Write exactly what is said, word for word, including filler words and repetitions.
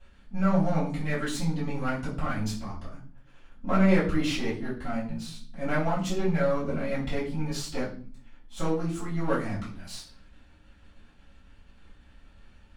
No home can ever seem to me like the Pines, Papa. But I appreciate your kindness, and I want you to know that I am taking this step solely for your happiness.